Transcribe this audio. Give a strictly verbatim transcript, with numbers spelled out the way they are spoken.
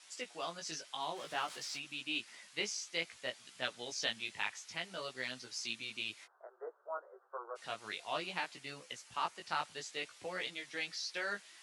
Stick Wellness is all about the C B D. This stick that, that we'll send you packs ten milligrams of C B D. And this one is for recovery. All you have to do is pop the top of the stick, pour it in your drink, stir,